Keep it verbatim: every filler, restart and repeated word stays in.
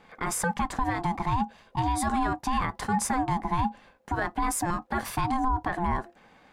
à cent quatre-vingts degrés et les orienter à trente-cinq degrés pour un placement parfait de vos haut-parleurs.